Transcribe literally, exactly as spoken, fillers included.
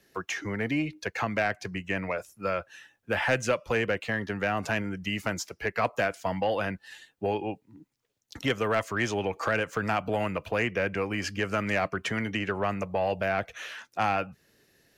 opportunity to come back to begin with. The the heads up play by Carrington Valentine and the defense to pick up that fumble, and we'll give the referees a little credit for not blowing the play dead, to at least give them the opportunity to run the ball back. Uh,